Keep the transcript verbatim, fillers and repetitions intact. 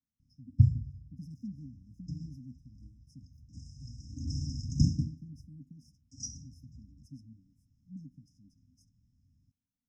Because I think, you know, I think he is a good candidate. So, um, focused, that's the candidate. He's a move. No questions asked.